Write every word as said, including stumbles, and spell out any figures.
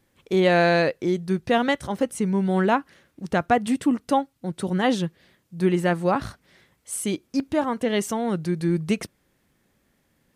et, euh, et de permettre en fait ces moments-là où t'as pas du tout le temps en tournage de les avoir. C'est hyper intéressant de, de, d'explorer